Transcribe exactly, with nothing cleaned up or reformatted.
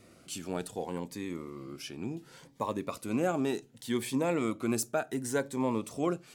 qui vont être orientés euh, chez nous par des partenaires, mais qui au final euh, connaissent pas exactement notre rôle